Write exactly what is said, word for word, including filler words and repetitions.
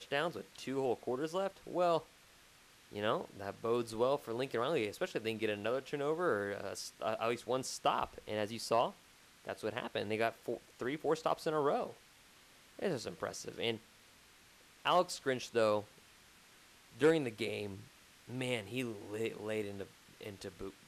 touchdowns with two whole quarters left, well, you know, that bodes well for Lincoln Riley, especially if they can get another turnover or uh, at least one stop. And as you saw, that's what happened. They got four, three, four stops in a row. It was impressive. And Alex Grinch, though, during the game, man, he lay, laid into into